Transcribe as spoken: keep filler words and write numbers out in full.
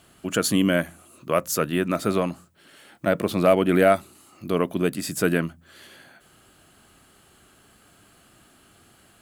Účastníme dvadsaťjeden sezón. Najprv som závodil ja do roku dvetisícsedem.